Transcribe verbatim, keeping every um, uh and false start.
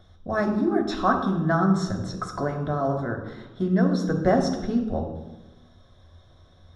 "Why, you are talking nonsense," exclaimed Oliver. "He knows the best people."